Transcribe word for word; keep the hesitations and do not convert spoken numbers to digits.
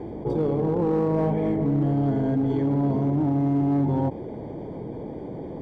الرحمن